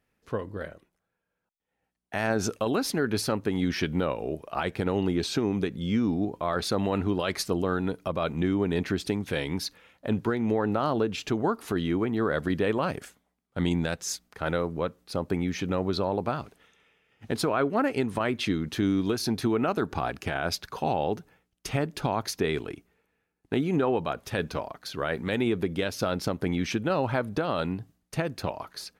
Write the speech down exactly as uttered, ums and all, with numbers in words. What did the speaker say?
program. As a listener to Something You Should Know, I can only assume that you are someone who likes to learn about new and interesting things and bring more knowledge to work for you in your everyday life. I mean, that's kind of what Something You Should Know is all about. And so I want to invite you to listen to another podcast called TED Talks Daily. Now, you know about TED Talks, right? Many of the guests on Something You Should Know have done TED Talks.